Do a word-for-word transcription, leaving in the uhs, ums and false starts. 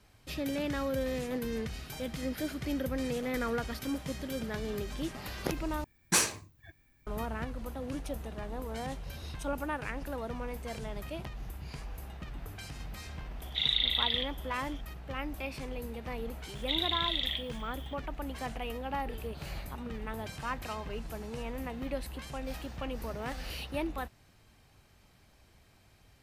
நான் ஒரு எட்டு நிமிஷம் சுற்றின்னு இருப்பேன்னு நினைக்கிறேன். நான் அவ்வளோ கஷ்டமாக கொடுத்துட்டு இருந்தாங்க இன்றைக்கி. இப்போ நான் ரேங்க் போட்டால் உரிச்சு எடுத்துடுறாங்க. சொல்லப்போனால் ரேங்க்கில் வருமானே தெரில எனக்கு. பார்த்தீங்கன்னா பிளான் பிளான்டேஷனில் இங்கே தான் இருக்குது. எங்கடா இருக்குது மார்க் போட்டால் பண்ணி காட்டுறேன், எங்கடா இருக்குது அப்படின்னு நாங்கள் காட்டுறோம். வெயிட் பண்ணுங்கள், ஏன்னா நான் வீடியோ ஸ்கிப் பண்ணி ஸ்கிப் பண்ணி போடுவேன். ஏன்னு பார்த்து